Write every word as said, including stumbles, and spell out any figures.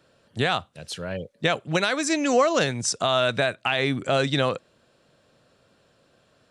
Yeah, that's right. Yeah, when I was in New Orleans, uh, that I, uh, you know.